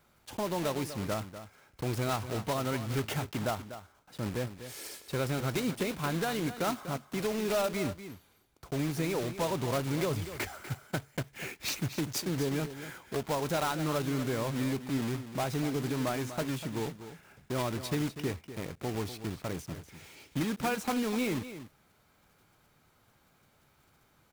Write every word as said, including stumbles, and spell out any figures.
청호동 가고 있습니다. 동생아, 오빠가 너를 이렇게 아낀다 하셨는데, 제가 생각하기엔 입장이 반대 아닙니까? 아, 띠동갑인 동생이 오빠하고 놀아주는 게 어딥니까? 이쯤 되면 오빠하고 잘 안 놀아주는데요. 일육구이님 맛있는 것도 좀 많이 사주시고 영화도 재밌게 예, 보고 오시길 바라겠습니다. 일팔삼육님